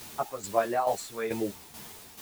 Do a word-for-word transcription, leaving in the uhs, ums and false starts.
а позволял своему